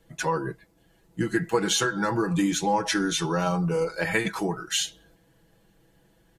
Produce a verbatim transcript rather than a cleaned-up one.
target. You could put a certain number of these launchers around uh, a headquarters.